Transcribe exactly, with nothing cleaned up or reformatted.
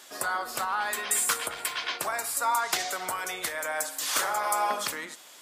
Southside in the west side, get the money, yeah, that's for sure. Streets.